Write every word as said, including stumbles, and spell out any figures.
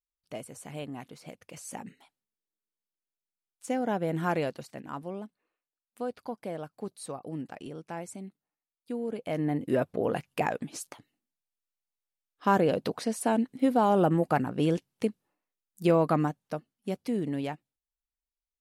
yhteisessä hengähdyshetkessämme. Seuraavien harjoitusten avulla voit kokeilla kutsua unta iltaisin juuri ennen yöpuulle käymistä. Harjoituksessa on hyvä olla mukana viltti, joogamatto ja tyynyjä,